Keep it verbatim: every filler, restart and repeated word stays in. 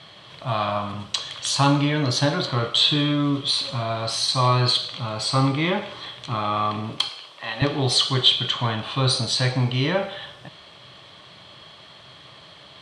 um, sun gear in the center. It's got a two uh, size uh, sun gear, um, and it will switch between first and second gear.